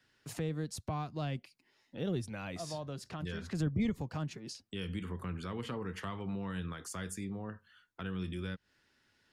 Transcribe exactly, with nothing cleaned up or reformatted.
favorite spot, like Italy's nice of all those countries because yeah. they're beautiful countries. Yeah, beautiful countries. I wish I would have traveled more and like sightsee more. I didn't really do that.